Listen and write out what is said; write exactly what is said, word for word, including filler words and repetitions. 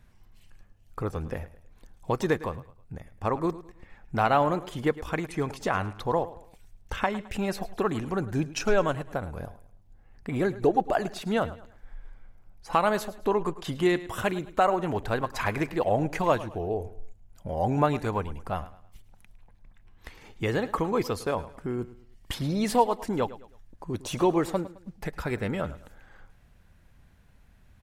그러던데 어찌됐건 네, 바로 그 날아오는 기계팔이 뒤엉키지 않도록 타이핑의 속도를 일부러 늦춰야만 했다는 거예요. 이걸 너무 빨리 치면 사람의 속도를 그 기계팔이 따라오지 못하지 막 자기들끼리 엉켜가지고 엉망이 돼버리니까. 예전에 그런 거 있었어요. 그 비서 같은 역, 그 직업을 선택하게 되면